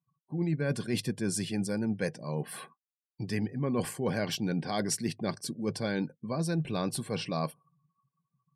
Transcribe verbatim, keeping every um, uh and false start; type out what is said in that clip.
Kunibert richtete sich in seinem Bett auf. Dem immer noch vorherrschenden Tageslicht nach zu urteilen, war sein Plan zu verschlafen.